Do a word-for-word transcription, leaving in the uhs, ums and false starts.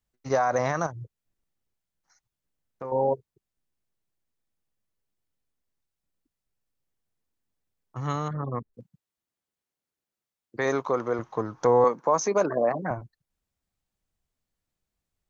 जा रहे हैं ना। तो हम्म हम्म, बिल्कुल बिल्कुल, तो पॉसिबल है ना।